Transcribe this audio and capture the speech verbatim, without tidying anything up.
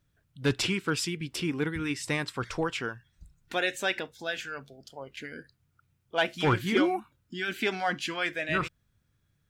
The T for C B T literally stands for torture. But it's like a pleasurable torture. Like you for would you? feel you would feel more joy than You're... any